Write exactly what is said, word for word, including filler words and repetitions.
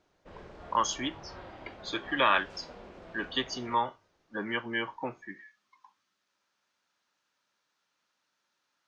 Ensuite, ce fut la halte, le piétinement, le murmure confus.